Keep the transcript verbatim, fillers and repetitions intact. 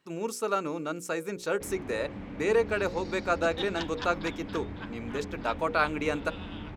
ಮೂರ್ ಸಲನೂ ನನ್ ಸೈಜಿನ್ ಶರ್ಟ್ ಸಿಗ್ದೆ ಬೇರೆ ಕಡೆ ಹೋಗ್ಬೇಕಾದಾಗ್ಲೇ ನಂಗ್ ಗೊತ್ತಾಗ್ಬೇಕಿತ್ತು ನಿಮ್ದೆಷ್ಟ್ ಡಕೋಟ ಅಂಗ್ಡಿ ಅಂತ.